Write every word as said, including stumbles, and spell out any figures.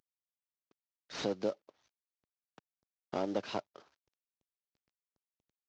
تصدق عندك حق.